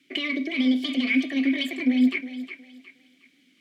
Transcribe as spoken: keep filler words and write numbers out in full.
che è la pittura dell'effetto galante come compromesso tra due unità.